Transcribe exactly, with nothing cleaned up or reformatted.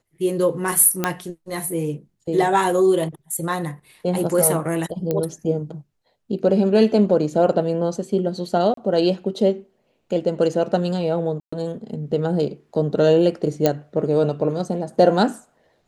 teniendo más máquinas de Sí, lavado durante la semana. tienes Ahí puedes razón, ahorrar las es menos cosas. tiempo. Y por ejemplo, el temporizador también, no sé si lo has usado, por ahí escuché que el temporizador también ayuda un montón en, en temas de controlar la electricidad, porque bueno, por lo menos en las termas.